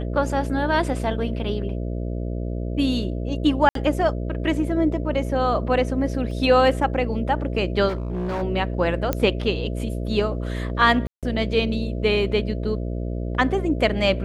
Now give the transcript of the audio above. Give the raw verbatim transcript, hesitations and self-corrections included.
cosas nuevas es algo increíble. Sí, igual, eso, precisamente por eso, por eso me surgió esa pregunta, porque yo no me acuerdo, sé que existió antes una Jenny de, de YouTube, antes de internet,